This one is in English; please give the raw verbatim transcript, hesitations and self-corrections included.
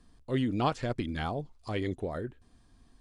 "Are you not happy now?" I inquired.